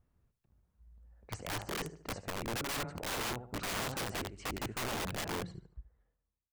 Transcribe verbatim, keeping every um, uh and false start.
Das erste ist, dass fähige Bürger zum Euro besonders als effiziente Firmen werden müssen.